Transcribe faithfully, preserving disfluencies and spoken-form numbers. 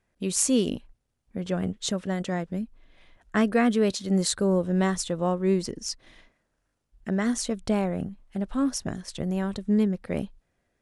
You see, rejoined Chauvelin dryly, I graduated in the school of a master of all ruses, a master of daring, and a past master in the art of mimicry.